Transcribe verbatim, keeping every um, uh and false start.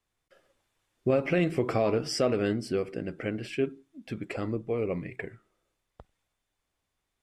While playing for Cardiff, Sullivan served an apprenticeship to become a boilermaker.